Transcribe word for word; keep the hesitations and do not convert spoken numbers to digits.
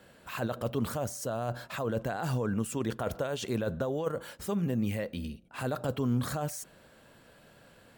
حلقة خاصة حول تأهل نسور قرطاج إلى الدور ثمن النهائي. حلقة خاصة